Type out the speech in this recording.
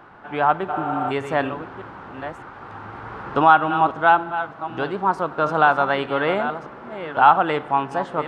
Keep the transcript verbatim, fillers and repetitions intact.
প্রিয় হাবিব দিয়েছেন তোমার উম্মতরা যদি পাঁচ ওয়াক্ত সালাত আদায় করে তাহলে পঞ্চাশ